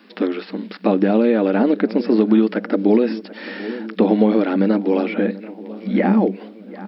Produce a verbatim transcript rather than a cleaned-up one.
Takže som spal ďalej, ale ráno, keď som sa zobudil, tak tá bolesť toho môjho ramena bola, že jau.